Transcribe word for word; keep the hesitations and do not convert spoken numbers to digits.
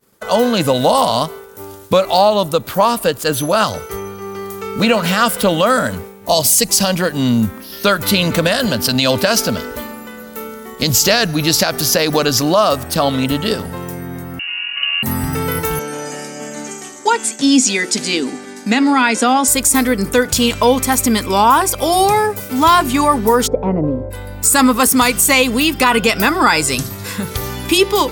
only the law, but all of the prophets as well. We don't have to learn all six hundred thirteen commandments in the Old Testament. Instead, we just have to say, what does love tell me to do? What's easier to do? Memorize all six hundred thirteen Old Testament laws or love your worst enemy? Some of us might say we've got to get memorizing. People